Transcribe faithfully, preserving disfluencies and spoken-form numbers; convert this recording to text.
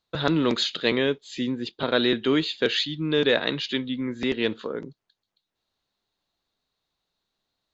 Handlungsstränge ziehen sich parallel durch verschiedene der einstündigen Serienfolgen.